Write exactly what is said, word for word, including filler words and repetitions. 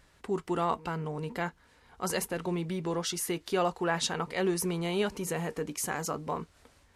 Purpura pannonica. Az esztergomi bíborosi szék kialakulásának előzményei a tizenhetedik században.